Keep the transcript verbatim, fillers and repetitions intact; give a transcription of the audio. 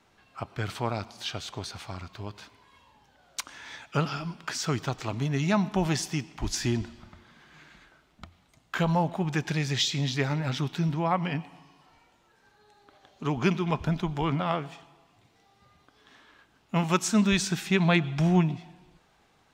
a perforat și a scos afară tot. Ăla s-a uitat la mine, i-am povestit puțin că mă ocup de treizeci și cinci de ani ajutând oameni, rugându-mă pentru bolnavi, învățându-i să fie mai buni,